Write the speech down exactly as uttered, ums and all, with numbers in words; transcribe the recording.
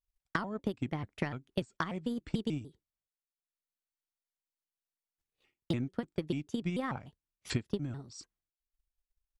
Our piggyback truck is I V P V. Input the V T B I, fifty mils.